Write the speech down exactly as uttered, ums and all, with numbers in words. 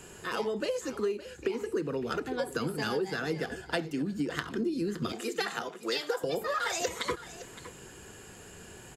Uh, well, basically, basically, what a lot of people don't know is that I do, I do happen to use monkeys to help with the whole process.